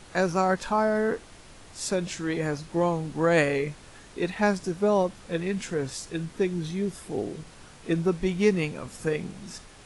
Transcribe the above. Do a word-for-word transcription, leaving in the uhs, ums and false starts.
As our entire century has grown gray, it has developed an interest in things youthful, in the beginning of things.